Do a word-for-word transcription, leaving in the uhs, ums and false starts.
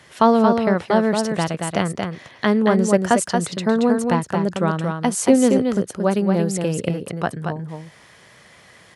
follow, follow a pair of lovers to that extent, and one is accustomed to turn one's back on the drama as soon as it puts the wedding nosegay in its buttonhole.